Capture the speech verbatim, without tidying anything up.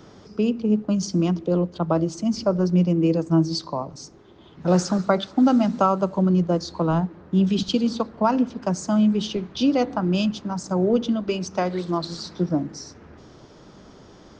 Respeito e reconhecimento pelo trabalho essencial das merendeiras nas escolas. Elas são parte fundamental da comunidade escolar e investir em sua qualificação e investir diretamente na saúde e no bem-estar dos nossos estudantes.